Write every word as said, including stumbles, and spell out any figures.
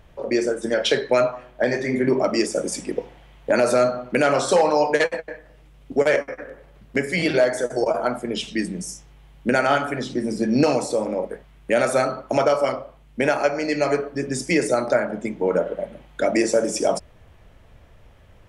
Abuse and me a check one. Anything to do, abuse and the give up. You understand? Me not no sound out there where me feel like say boy unfinished business. Me not unfinished business with no sound out there. You understand? I'm matter of fact, me not I mean even have the, the space and time to think about that right now. Because abuse and the